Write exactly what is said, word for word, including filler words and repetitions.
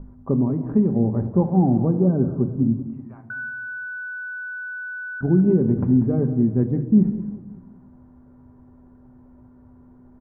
Comment écrire au restaurant, en voyage, faut-il brouiller avec l'usage des adjectifs?